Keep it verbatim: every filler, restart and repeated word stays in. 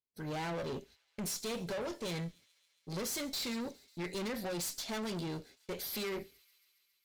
reality. Instead, go within, listen to your inner voice telling you that fear